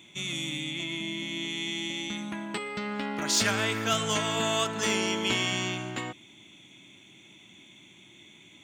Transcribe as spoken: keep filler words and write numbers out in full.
Прощай, холодный мир.